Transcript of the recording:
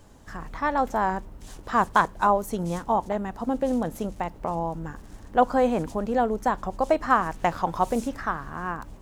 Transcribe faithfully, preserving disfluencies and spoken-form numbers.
ค่ะถ้าเราจะผ่าตัดเอาสิ่งนี้ออกได้ไหมเพราะมันเป็นเหมือนสิ่งแปลกปลอมอะเราเคยเห็นคนที่เรารู้จักเขาก็ไปผ่าแต่ของเขาเป็นที่ขา